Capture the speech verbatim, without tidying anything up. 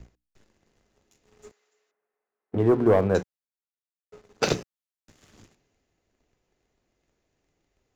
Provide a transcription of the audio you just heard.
Не люблю Анет.